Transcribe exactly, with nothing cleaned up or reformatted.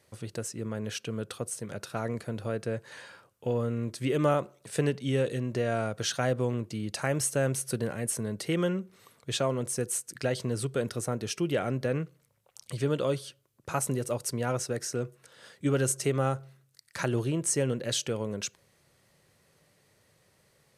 hoffe ich, dass ihr meine Stimme trotzdem ertragen könnt heute. Und wie immer findet ihr in der Beschreibung die Timestamps zu den einzelnen Themen. Wir schauen uns jetzt gleich eine super interessante Studie an, denn ich will mit euch, passend jetzt auch zum Jahreswechsel, über das Thema Kalorienzählen und Essstörungen sprechen.